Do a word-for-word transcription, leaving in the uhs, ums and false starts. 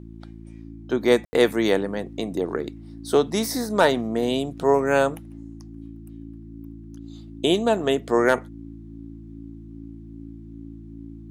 to get every element in the array. So this is my main program. In my main program,